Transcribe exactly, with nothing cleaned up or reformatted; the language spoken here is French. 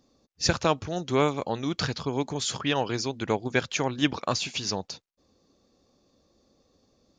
Certains ponts doivent en outre être reconstruits en raison de leur ouverture libre insuffisante.